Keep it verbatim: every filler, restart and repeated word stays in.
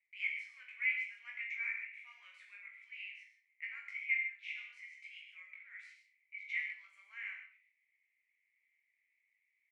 The insolent race that like a dragon follows whoever flees, and unto him that shows his teeth or purse is gentle as a lamb.